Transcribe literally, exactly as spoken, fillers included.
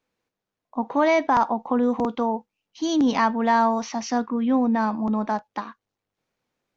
怒れば怒るほど火に油を注ぐようなものだった